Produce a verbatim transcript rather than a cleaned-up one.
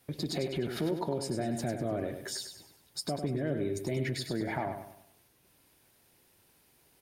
You have to take your full course of antibiotics. Stopping early is dangerous for your health.